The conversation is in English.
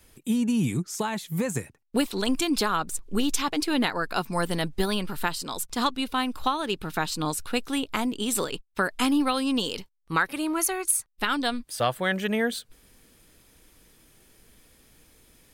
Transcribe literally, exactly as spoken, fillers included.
edu slash visit. With LinkedIn Jobs, we tap into a network of more than a billion professionals to help you find quality professionals quickly and easily for any role you need. Marketing wizards? Found them. Software engineers?